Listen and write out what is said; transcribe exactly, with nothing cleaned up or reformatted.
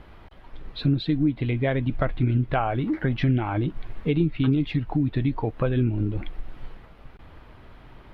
Sono seguite le gare dipartimentali, regionali ed infine il circuito di Coppa del Mondo.